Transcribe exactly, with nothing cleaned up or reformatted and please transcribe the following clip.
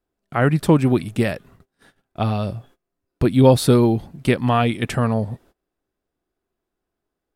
I already told you what you get. Uh, but you also get my eternal